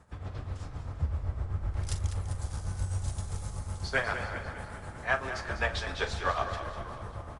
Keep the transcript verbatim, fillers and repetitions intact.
Sam, Emily's connection just dropped.